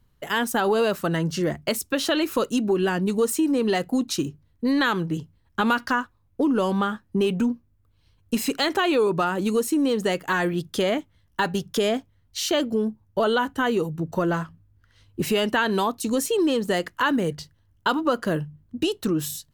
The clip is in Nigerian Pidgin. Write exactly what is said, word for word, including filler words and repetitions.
answer well well for Nigeria, especially for Igbo land, you go see name like Uche, Nnamdi, Amaka, Uloma, Nedu. If you enter Yoruba, you go see names like Arike, Abike, Shegun, Olatayo, Bukola. If you enter North, you go see names like Ahmed, Abubakar, Bitrus,